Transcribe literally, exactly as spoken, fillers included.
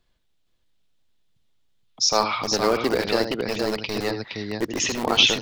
صح صح دلوقتي بقى في دلوقتي بقى في أجهزة ذكية ذكية بتقيس المؤشر